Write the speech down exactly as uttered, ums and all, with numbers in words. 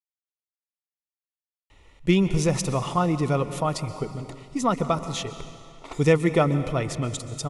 Being possessed of a highly developed fighting equipment, he's like a battleship, with every gun in place most of the time.